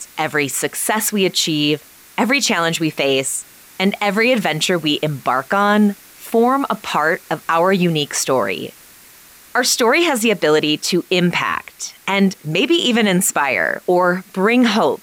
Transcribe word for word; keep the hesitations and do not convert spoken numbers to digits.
every success we achieve, every challenge we face, and every adventure we embark on form a part of our unique story. Our story has the ability to impact and maybe even inspire or bring hope